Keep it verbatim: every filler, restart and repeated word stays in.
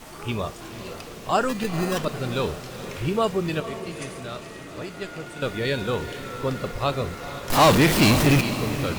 బీమా. ఆరోగ్య బీమా పథకంలో బీమా పొందిన వ్యక్తి చేసిన వైద్య ఖర్చుల వ్యయంలో కొంత భాగం ఆ వ్యక్తి తిరిగి పొందుతాడు.